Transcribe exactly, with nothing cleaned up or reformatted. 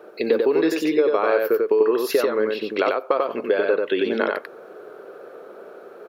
In der Bundesliga war er für Borussia Mönchengladbach und Werder Bremen aktiv.